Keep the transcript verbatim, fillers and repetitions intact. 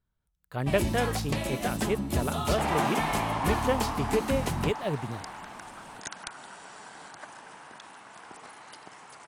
ᱠᱚᱱᱰᱟᱠᱴᱚᱨ ᱤᱧ ᱮᱴᱟᱜ ᱥᱮᱫ ᱪᱟᱞᱟᱜ ᱵᱟᱥ ᱞᱟᱹᱜᱤᱫ ᱢᱤᱫᱴᱟᱝ ᱴᱤᱠᱤᱴᱮ ᱜᱮᱫ ᱟᱹᱫᱤᱧᱟ ᱾